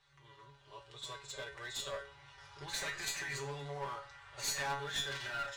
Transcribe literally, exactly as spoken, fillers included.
Mm-hmm. Well, looks like it's got a great start. It looks like this tree is a little more established than uh,